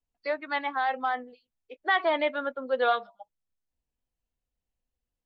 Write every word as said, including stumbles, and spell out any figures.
क्योंकि मैंने हार मान ली, इतना कहने पे मैं तुमको जवाब दूंगा।